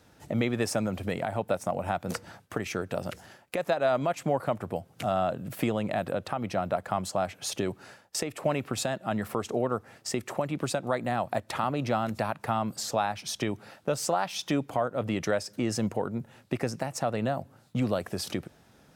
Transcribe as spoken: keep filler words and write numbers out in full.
and maybe they send them to me. I hope that's not what happens. Pretty sure it doesn't. Get that uh, much more comfortable uh, feeling at uh, TommyJohn.com slash Stu. Save twenty percent on your first order. Save twenty percent right now at TommyJohn.com slash Stu. The slash Stu part of the address is important because that's how they know you like this stupid.